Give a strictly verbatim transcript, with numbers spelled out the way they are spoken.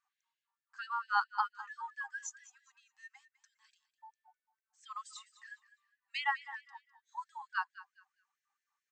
川はあばらを流したようにぬめっとなり、その瞬間、メラメラと炎がかかる。